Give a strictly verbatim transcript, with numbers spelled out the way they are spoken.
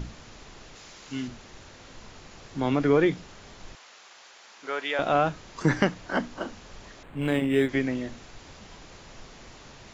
मोहम्मद गौरी गौरिया आ नहीं, ये भी नहीं है।